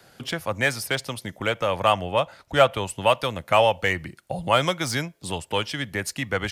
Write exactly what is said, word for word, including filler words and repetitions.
А днес се срещам с Николета Аврамова, която е основател на Кала Бейби, онлайн магазин за устойчиви детски и бебешки